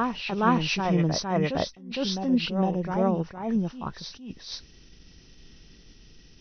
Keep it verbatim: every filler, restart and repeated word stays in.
At last she came inside of it, and just then she met a girl driving a flock of geese.